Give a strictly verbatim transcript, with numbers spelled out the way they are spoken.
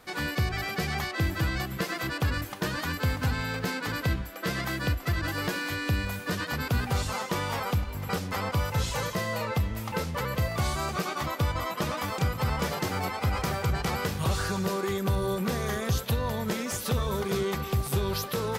Ах, море моме, што ми стори, зошто